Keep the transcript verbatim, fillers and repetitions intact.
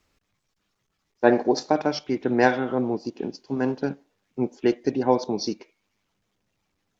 Sein Großvater spielte mehrere Musikinstrumente und pflegte die Hausmusik.